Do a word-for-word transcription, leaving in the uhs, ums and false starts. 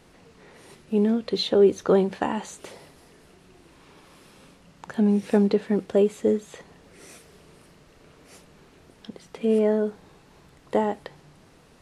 you know, to show it's going fast. Coming from different places. On his tail, that.